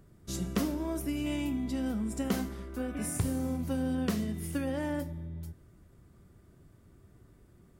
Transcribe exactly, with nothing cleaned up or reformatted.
She pulls the angels down, but the silver thread